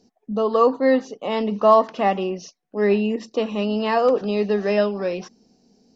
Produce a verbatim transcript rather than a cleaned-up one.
The loafers and golf caddies were used to hanging out near the rail race.